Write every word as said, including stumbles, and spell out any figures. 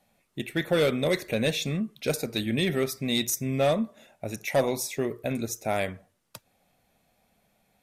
It required no explanation, just that the universe needs none as it travels through endless time.